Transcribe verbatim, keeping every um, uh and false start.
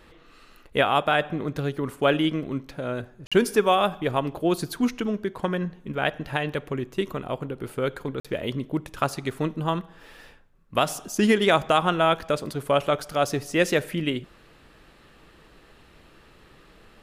erarbeiten und der Region vorlegen. Und äh, das Schönste war, wir haben große Zustimmung bekommen in weiten Teilen der Politik und auch in der Bevölkerung, dass wir eigentlich eine gute Trasse gefunden haben. Was sicherlich auch daran lag, dass unsere Vorschlagstrasse sehr, sehr viele